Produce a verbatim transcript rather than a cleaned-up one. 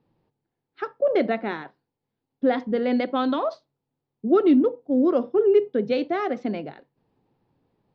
hakkunde Dakar place de l'indépendance woni nokku wuro hollitto jeytare Sénégal